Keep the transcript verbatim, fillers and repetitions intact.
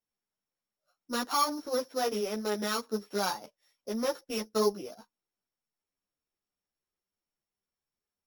My palms were sweaty and my mouth was dry. It must be a phobia.